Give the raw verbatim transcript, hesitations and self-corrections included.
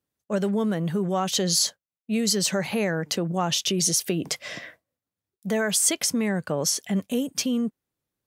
or the woman who washes, uses her hair to wash Jesus' feet. There are six miracles and eighteen